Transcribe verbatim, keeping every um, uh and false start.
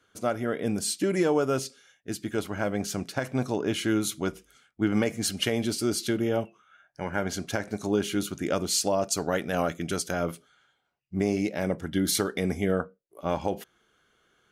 is not here in the studio with us is because we're having some technical issues with, we've been making some changes to the studio and we're having some technical issues with the other slots. So right now I can just have me and a producer in here. Uh, hope